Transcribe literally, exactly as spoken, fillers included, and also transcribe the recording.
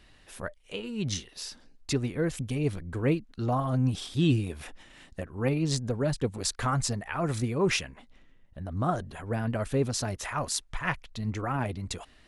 for ages, till the earth gave a great long heave that raised the rest of Wisconsin out of the ocean, and the mud around our Favosite's house packed and dried into